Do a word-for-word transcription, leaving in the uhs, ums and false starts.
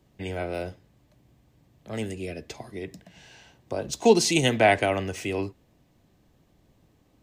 And you have a, I don't even think he had a target. But it's cool to see him back out on the field.